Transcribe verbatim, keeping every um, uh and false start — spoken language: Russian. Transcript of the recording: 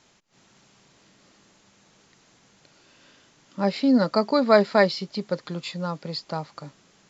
афина к какой вай фай сети подключена приставка